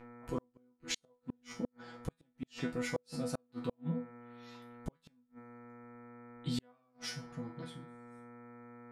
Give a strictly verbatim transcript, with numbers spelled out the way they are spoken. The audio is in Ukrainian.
поробив, почитав книжку, потім пішки пройшовся назад додому, потім я... що робив?